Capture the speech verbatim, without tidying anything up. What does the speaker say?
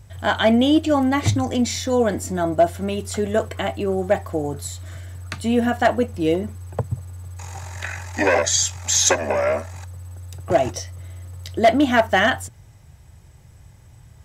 Uh, I need your national insurance number for me to look at your records. Do you have that with you? Yes, somewhere. Great. Let me have that.